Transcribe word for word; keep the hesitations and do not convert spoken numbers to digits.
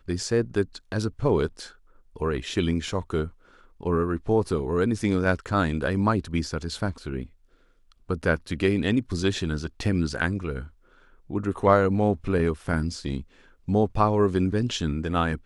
They said that as a poet, or a shilling shocker, or a reporter, or anything of that kind, I might be satisfactory, but that to gain any position as a Thames angler would require more play of fancy, more power of invention than I